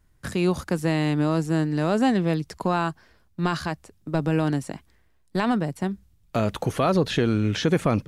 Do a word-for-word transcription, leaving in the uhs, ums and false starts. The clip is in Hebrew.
חיוך כזה מאוזן לאוזן, ולתקוע מחט בבלון הזה. למה בעצם? התקופה הזאת של שטף ההנפקה,